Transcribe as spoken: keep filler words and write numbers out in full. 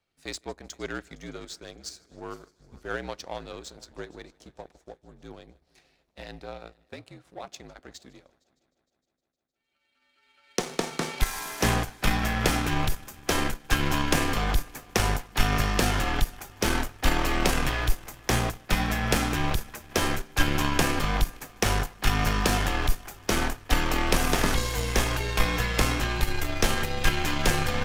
Facebook and Twitter, if you do those things. We're very much on those, and it's a great way to keep up with what we're doing. And uh, thank you for watching Maverick Studio.